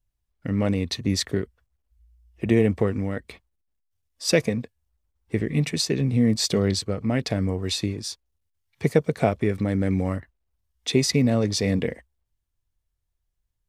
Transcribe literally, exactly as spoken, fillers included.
or money to these groups. They're doing important work. Second, if you're interested in hearing stories about my time overseas, pick up a copy of my memoir, Chasing Alexander.